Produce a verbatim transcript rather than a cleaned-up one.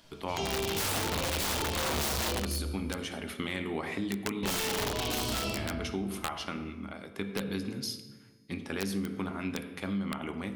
بتوع الزبون ده مش عارف ماله، واحل كل يعني. انا بشوف عشان تبدأ بيزنس انت لازم يكون عندك كم معلومات